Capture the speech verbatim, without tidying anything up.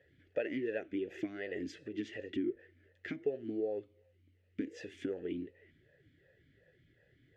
but it ended up being fine, as we just had to do a couple more bits of filming